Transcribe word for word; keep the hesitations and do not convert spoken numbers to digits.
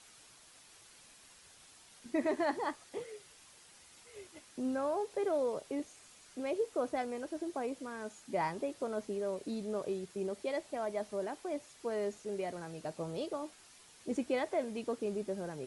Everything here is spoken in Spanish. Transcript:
No, pero es México, o sea, al menos es un país más grande y conocido. Y no, y si no quieres que vaya sola, pues puedes enviar una amiga conmigo. Ni siquiera te digo que invites a una amiga.